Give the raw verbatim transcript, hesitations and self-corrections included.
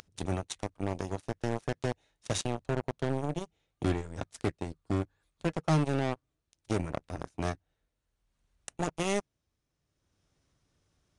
自分の近くまで寄せて寄せて写真を撮ることにより幽霊をやっつけていく、そういった感じのゲームだったんですね。まあ、えー